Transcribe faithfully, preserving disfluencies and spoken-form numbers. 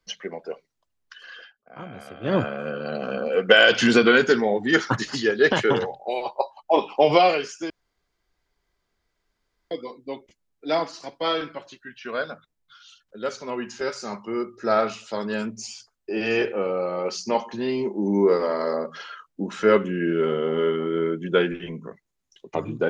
supplémentaires. Ah, bah, c'est bien. Euh, bah, tu nous as donné tellement envie d'y aller qu'on on, on va rester. Donc, donc là, on ne sera pas une partie culturelle. Là, ce qu'on a envie de faire, c'est un peu plage, farniente et euh, snorkeling ou, euh, ou faire du, euh, du diving, quoi. Enfin, du diving.